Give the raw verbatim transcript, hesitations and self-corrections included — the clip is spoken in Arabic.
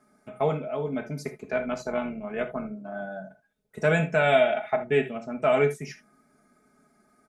اول اول ما تمسك كتاب مثلا وليكن آه، كتاب انت حبيته مثلا، انت قريت فيه